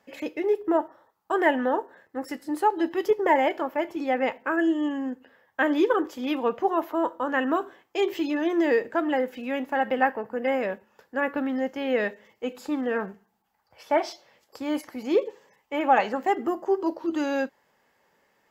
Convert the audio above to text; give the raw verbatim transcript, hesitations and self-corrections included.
écrit uniquement en allemand. Donc c'est une sorte de petite mallette. En fait, il y avait un, un livre, un petit livre pour enfants en allemand et une figurine, euh, comme la figurine Falabella qu'on connaît euh, dans la communauté euh, Ekin euh, Flèche, qui est exclusive. Et voilà, ils ont fait beaucoup, beaucoup de...